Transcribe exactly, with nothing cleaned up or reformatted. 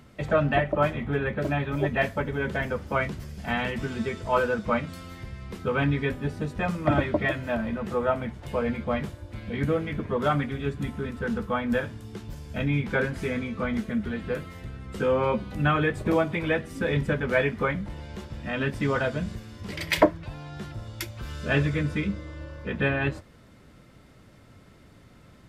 Based on that coin, it will recognize only that particular kind of coin and it will reject all other coins. So when you get this system, uh, you can uh, you know program it for any coin. You don't need to program it, you just need to insert the coin there. Any currency, any coin you can place there. So now let's do one thing, let's uh, insert a valid coin and let's see what happens. As you can see, it has